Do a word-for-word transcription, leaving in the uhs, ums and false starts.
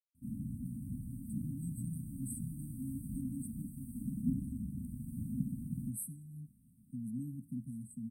Compassion